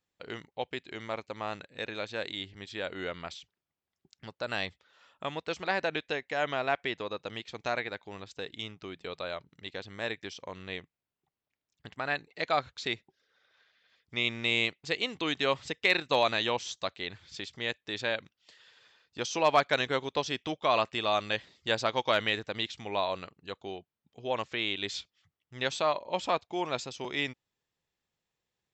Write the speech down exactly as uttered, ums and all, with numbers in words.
opit ymmärtämään erilaisia ihmisiä yömmäs. Mutta näin. Mutta jos me lähdetään nyt käymään läpi tuota, että miksi on tärkeää kuunnella sitä intuitiota ja mikä sen merkitys on, niin nyt mä näen ekaksi, niin, niin se intuitio, se kertoo aina jostakin. Siis miettii se, jos sulla on vaikka niin joku tosi tukala tilanne ja sä koko ajan mietit, että miksi mulla on joku huono fiilis, niin jos sä osaat kuunnella sitä sun in...